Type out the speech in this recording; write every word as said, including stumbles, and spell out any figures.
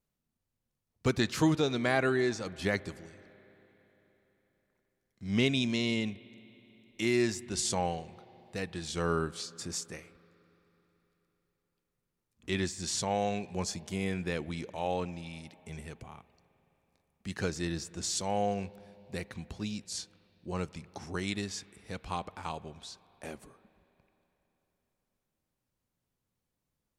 But the truth of the matter is, objectively, Many Men is the song that deserves to stay. It is the song, once again, that we all need in hip-hop, because it is the song that completes one of the greatest hip-hop albums ever.